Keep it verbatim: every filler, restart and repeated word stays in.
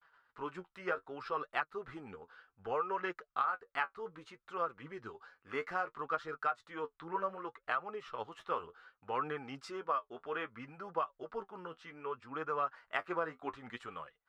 প্রযুক্তি আর কৌশল এত ভিন্ন, বর্ণলেখ আর্ট এত বিচিত্র আর বিবিধ, লেখার প্রকাশের কাজটিও তুলনামূলক এমনই সহজতর, বর্ণের নিচে বা ওপরে বিন্দু বা ওপর কোনো চিহ্ন জুড়ে দেওয়া একেবারেই কঠিন কিছু নয়।